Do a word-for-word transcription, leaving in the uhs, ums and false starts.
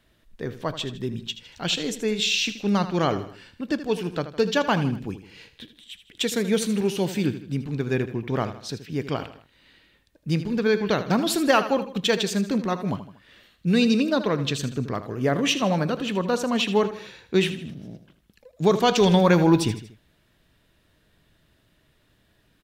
Te face de mici. Așa este și cu naturalul. Nu te poți lupta, degeaba mi impui. Ce să, eu sunt rusofil din punct de vedere cultural, să fie clar. Din punct de vedere cultural. Dar nu sunt de acord cu ceea ce se întâmplă acum. Nu e nimic natural din ce se întâmplă acolo. Iar rușii la un moment dat își vor da seama și vor, își, vor face o nouă revoluție.